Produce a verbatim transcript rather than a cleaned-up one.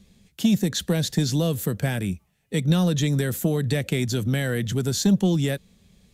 Keith expressed his love for Patty, acknowledging their four decades of marriage with a simple yet